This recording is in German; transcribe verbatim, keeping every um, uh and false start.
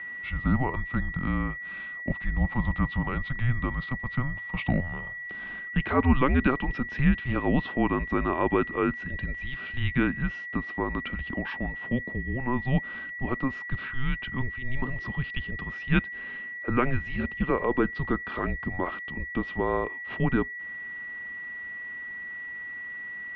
She selber anfängt, äh, auf die Notfallsituation einzugehen, dann ist der Patient verstorben. Ja. Ricardo Lange, der hat uns erzählt, wie herausfordernd seine Arbeit als Intensivpfleger ist. Das war natürlich auch schon vor Corona so. Nur hat das gefühlt irgendwie niemand so richtig interessiert. Herr Lange, Sie hat Ihre Arbeit sogar krank gemacht und das war vor der